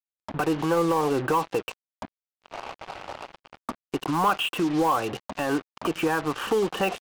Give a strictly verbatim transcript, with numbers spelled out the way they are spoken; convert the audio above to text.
but it's no longer Gothic. It's much too wide, and if you have a full text